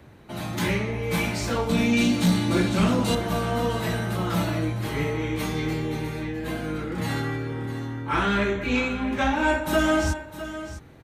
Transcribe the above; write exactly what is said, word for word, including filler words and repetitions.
Makes a week with trouble in my care. I think God does